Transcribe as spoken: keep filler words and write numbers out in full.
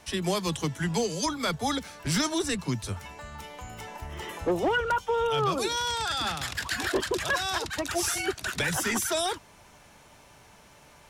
Chez moi, votre plus beau roule ma poule. Je vous écoute. Roule ma poule. Ah bah voilà. Voilà. C'est compris. Ben c'est simple.